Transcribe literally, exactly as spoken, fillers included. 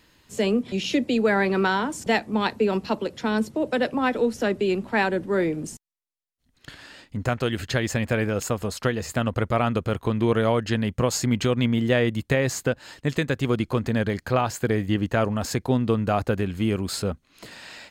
You should be wearing a mask. That might be on public transport, but it might also be in crowded rooms. Intanto gli ufficiali sanitari della South Australia si stanno preparando per condurre oggi e nei prossimi giorni migliaia di test nel tentativo di contenere il cluster e di evitare una seconda ondata del virus.